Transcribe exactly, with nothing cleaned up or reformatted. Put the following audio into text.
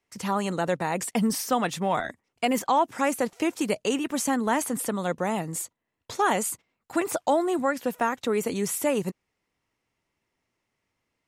Italian leather bags, and so much more. And is all priced at fifty to eighty percent less than similar brands. Plus, Quince only works with factories that use safe